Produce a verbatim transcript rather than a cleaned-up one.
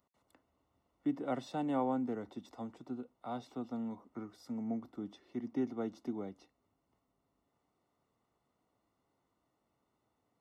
Бид Аршааны овоон дээр очиж томчуудад аашлуулан өргөсөн мөнгө түүж хэрдээл баяждаг байж.